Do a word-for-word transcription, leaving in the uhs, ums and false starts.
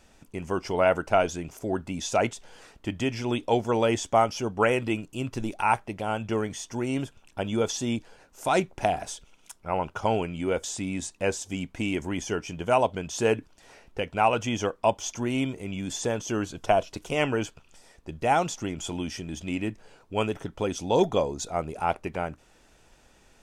in virtual advertising four D sites to digitally overlay sponsor branding into the octagon during streams on U F C Fight Pass. Alan Cohen, U F C's S V P of Research and Development, said technologies are upstream and use sensors attached to cameras. The downstream solution is needed, one that could place logos on the octagon.